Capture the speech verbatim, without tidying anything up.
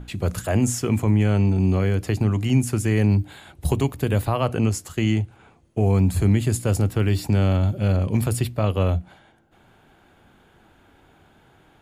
über Trends zu informieren, neue Technologien zu sehen, Produkte der Fahrradindustrie. Und für mich ist das natürlich eine äh, unverzichtbare